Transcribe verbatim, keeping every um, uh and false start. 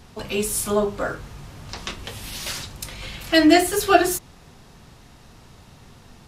a sloper. And this is what a